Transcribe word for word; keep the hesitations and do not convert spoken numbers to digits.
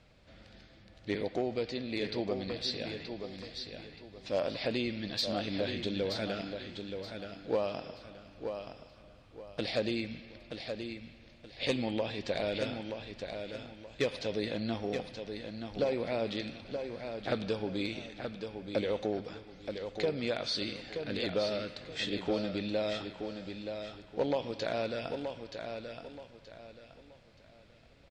بعقوبة ليتوب من عصيانه. فالحليم من أسماء الله جل وعلا، والحليم الحليم حلم الله تعالى يقتضي أنه لا يعاجل عبده بالعقوبة. كم يعصي العباد يشركون بالله والله تعالى